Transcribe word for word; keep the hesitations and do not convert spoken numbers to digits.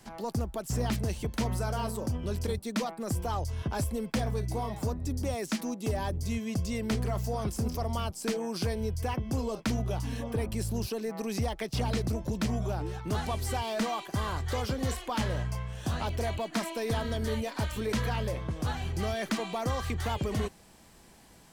Плотно подсев на хип-хоп заразу. ноль третий год настал, а с ним первый комп. Вот тебе и студия, от ди ви ди микрофон. С информацией уже не так было туго. Треки слушали друзья, качали друг у друга. Но попса и рок, а, тоже не спали. От рэпа постоянно меня отвлекали, но их поборол хип-хап и мы.